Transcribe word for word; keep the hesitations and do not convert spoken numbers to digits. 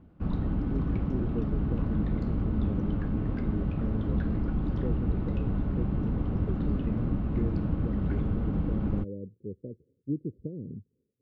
which is fine.